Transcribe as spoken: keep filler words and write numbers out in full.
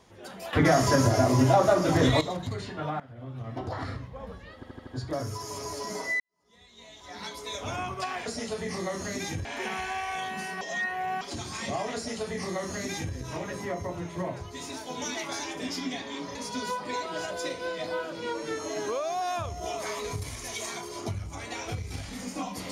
Forget I said that. That was, that, that was a bit. I was, I was pushing the line there, wasn't I? Let's go. Let's see some people go crazy. I want to see some people go crazy. I want to see a proper drop. This is for my fans. Did you get me? It's still spitting that tick. Whoa!